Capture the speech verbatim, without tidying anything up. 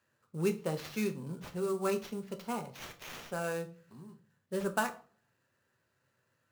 with their students who are waiting for tests. So mm. there's a back